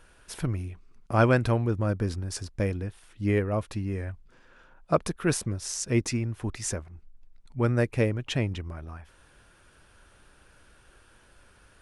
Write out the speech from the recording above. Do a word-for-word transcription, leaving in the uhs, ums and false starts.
As for me, I went on with my business as bailiff year after year, up to Christmas eighteen forty-seven, when there came a change in my life.